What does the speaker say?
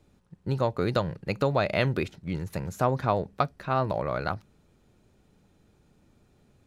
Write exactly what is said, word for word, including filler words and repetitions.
呢個舉動亦都為 Enbridge 完成收購北卡羅來納